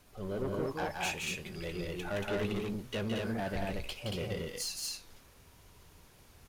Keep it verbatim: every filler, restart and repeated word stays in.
Political Action Committee targeting Democratic candidates.